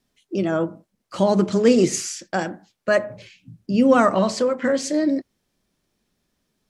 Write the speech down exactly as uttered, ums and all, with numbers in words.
you know, call the police. Uh, but you are also a person.